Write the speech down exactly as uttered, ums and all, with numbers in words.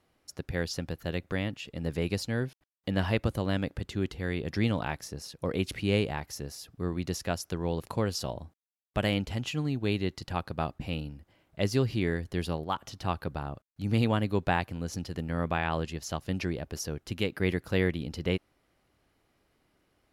the parasympathetic branch in the vagus nerve, and the hypothalamic pituitary adrenal axis, or H P A axis, where we discussed the role of cortisol. But I intentionally waited to talk about pain. As you'll hear, there's a lot to talk about. You may want to go back and listen to the neurobiology of self-injury episode to get greater clarity in today's